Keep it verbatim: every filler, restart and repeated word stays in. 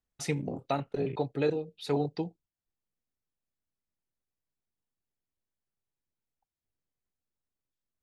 importante del completo, según tú?